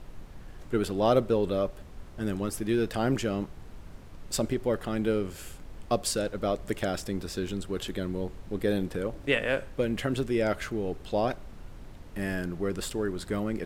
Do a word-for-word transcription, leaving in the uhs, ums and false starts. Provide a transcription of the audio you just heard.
But it was a lot of build-up, and then once they do the time jump, some people are kind of upset about the casting decisions, which again we'll we'll get into. Yeah, yeah. But in terms of the actual plot and where the story was going, it